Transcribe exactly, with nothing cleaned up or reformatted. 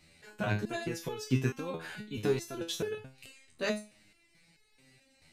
Tak, taki jest polski tytuł i to jest Story cztery. To jest